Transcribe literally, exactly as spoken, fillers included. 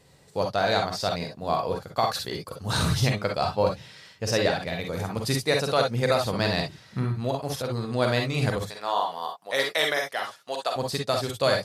vuotta elämässä, niin mua on ehkä kaksi viikkoa, mulla on jenkkakahvoja. Ja sen jälkeen niin ihan, mutta siis tiedätkö toi, että mihin rasva menee. Mm. Musta mua ei mene niin helposti naamaa. Mut, ei, ei menekään. Mutta, mutta sitten taas just toi,